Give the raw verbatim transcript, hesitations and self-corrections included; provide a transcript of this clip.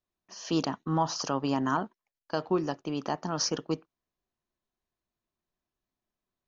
Fira, mostra o biennal que acull l'activitat en el circuit.